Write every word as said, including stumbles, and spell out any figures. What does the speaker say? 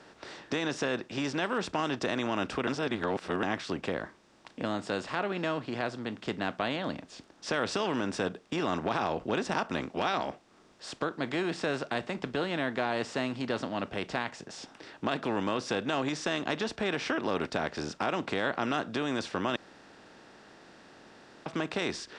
Dana said, he's never responded to anyone on Twitter inside here for actually care. Elon says, how do we know he hasn't been kidnapped by aliens? Sarah Silverman said, Elon, wow, what is happening? Wow. Spurt Magoo says, I think the billionaire guy is saying he doesn't want to pay taxes. Michael Ramos said, no, he's saying, I just paid a shirtload of taxes. I don't care. I'm not doing this for money. Off my case.